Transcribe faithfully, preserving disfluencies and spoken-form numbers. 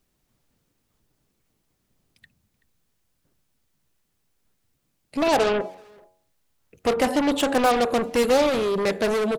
Claro, porque hace mucho que no hablo contigo y me he perdido mucho